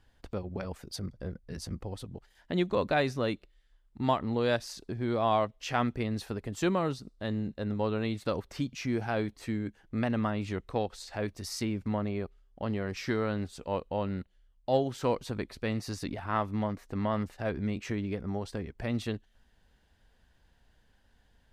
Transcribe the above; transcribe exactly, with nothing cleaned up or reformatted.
to build wealth, it's it's impossible. And you've got guys like Martin Lewis who are champions for the consumers in, in the modern age that will teach you how to minimize your costs, how to save money on your insurance, or on all sorts of expenses that you have month to month, how to make sure you get the most out of your pension.